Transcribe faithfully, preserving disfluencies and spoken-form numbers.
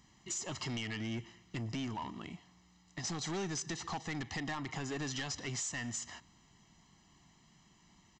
of community and be lonely. And so it's really this difficult thing to pin down because it is just a sense